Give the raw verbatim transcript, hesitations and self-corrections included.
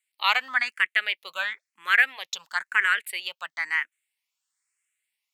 அரண்மனை கட்டமைப்புகள் மரம் மற்றும் கற்களால் செய்யப்பட்டன.